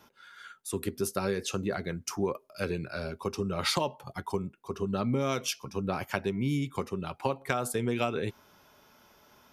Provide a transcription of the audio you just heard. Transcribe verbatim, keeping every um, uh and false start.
So gibt es da jetzt schon die Agentur, äh, den äh, Kotunda Shop, Kotunda Merch, Kotunda Akademie, Kotunda Podcast, den wir gerade